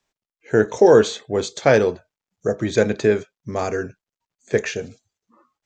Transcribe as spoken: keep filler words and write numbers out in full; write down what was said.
Her course was titled Representative Modern Fiction.